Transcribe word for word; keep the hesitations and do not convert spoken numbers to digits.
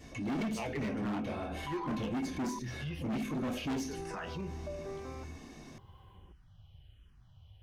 lebst, wenn du da unterwegs bist und nicht fotografierst. Zeichen.